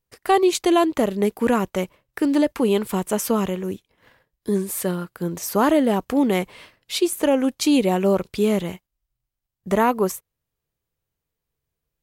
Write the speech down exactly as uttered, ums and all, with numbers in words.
ca niște lanterne curate când le pui în fața soarelui. Însă când soarele apune și strălucirea lor piere. Dragostea